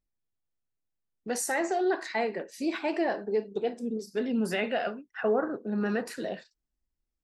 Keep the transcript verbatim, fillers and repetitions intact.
بس عايزه اقول لك حاجه، في حاجه بجد بجد بالنسبه لي مزعجه قوي، حوار لما مات في الاخر.